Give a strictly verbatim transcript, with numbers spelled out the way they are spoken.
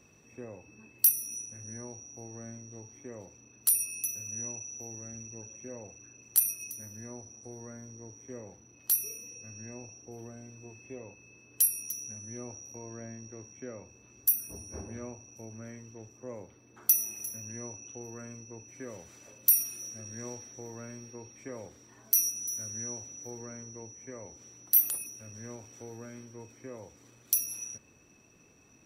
Hill, Namyo Horenge Kyo, Namyo Horenge Kyo, Namyo Horenge Kyo, Namyo Horenge Kyo, Namyo Horenge Kyo, Namyo Horenge Kyo, Namyo Horenge Kyo, Namyo Horenge Kyo, Namyo Horenge Kyo, Namyo Horenge Kyo.